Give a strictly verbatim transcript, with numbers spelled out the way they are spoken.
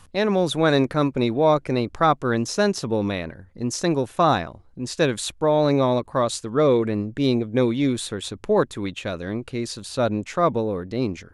Animals went in company walk in a proper and sensible manner, in single file, instead of sprawling all across the road and being of no use or support to each other in case of sudden trouble or danger.